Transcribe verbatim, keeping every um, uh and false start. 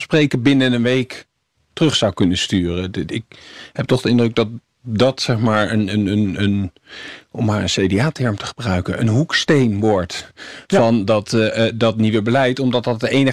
spreken binnen een week terug zou kunnen sturen. Ik heb toch de indruk dat dat zeg maar een, een, een, een om maar een C D A-term te gebruiken, een hoeksteen wordt van ja. dat, uh, dat nieuwe beleid, omdat dat de enige